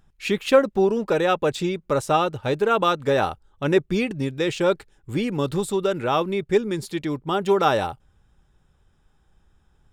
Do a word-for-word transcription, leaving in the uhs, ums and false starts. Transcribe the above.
શિક્ષણ પૂરું કર્યા પછી, પ્રસાદ હૈદરાબાદ ગયા અને પીઢ નિર્દેશક વી. મધુસૂદન રાવની ફિલ્મ ઇન્સ્ટિટ્યૂટમાં જોડાયા.